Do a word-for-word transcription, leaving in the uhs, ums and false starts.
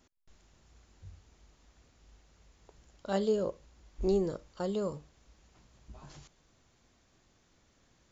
але нина але